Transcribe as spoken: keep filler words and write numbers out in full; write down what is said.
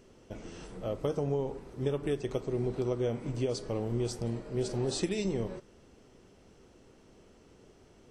Поэтому мероприятия, которые мы предлагаем и диаспорам, и местным, местному населению,